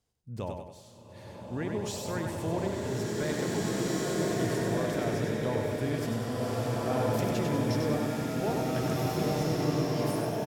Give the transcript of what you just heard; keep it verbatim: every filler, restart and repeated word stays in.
dollars. Rebels three forty is back at four thousand dollars thirty. Uh, featuring Drew. What?